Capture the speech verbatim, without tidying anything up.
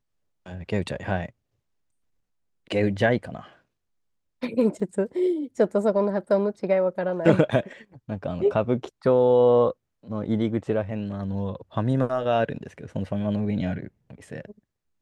あゲウチャイ、はい。ゲウジャイかな。ちょっと、ちょっとそこの発音の違いわからない。なんかあの、歌舞伎町の入り口らへんのあの、ファミマがあるんですけど、そのファミマの上にあるお店。